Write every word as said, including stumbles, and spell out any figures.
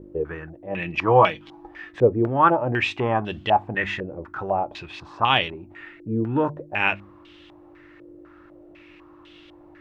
live in and enjoy. So if you want to understand the definition of collapse of society, you look at